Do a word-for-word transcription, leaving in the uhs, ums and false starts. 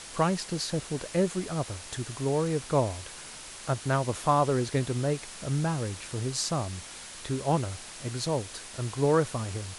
Christ has settled every other to the glory of God, and now the Father is going to make a marriage for his Son to honor, exalt, and glorify him